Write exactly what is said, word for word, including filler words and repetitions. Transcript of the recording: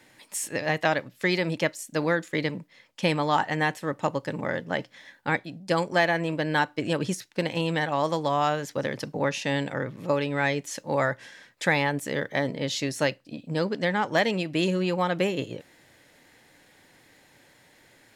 It's, I thought it, freedom, he kept, the word freedom came a lot, and that's a Republican word. Like, aren't you, don't let anyone not be, you know, he's going to aim at all the laws, whether it's abortion or voting rights or trans or, and issues. Like, no, but they're not letting you be who you want to be.